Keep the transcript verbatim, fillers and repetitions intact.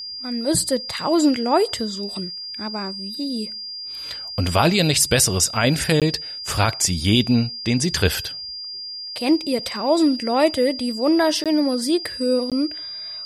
Man müsste tausend Leute suchen, aber wie? Und weil ihr nichts Besseres einfällt, fragt sie jeden, den sie trifft. Kennt ihr tausend Leute, die wunderschöne Musik hören